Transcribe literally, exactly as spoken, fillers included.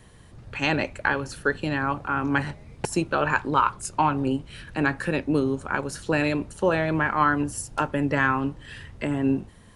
Panic. I was freaking out. Um, my seatbelt had locked on me and I couldn't move. I was flaring, flaring my arms up and down, and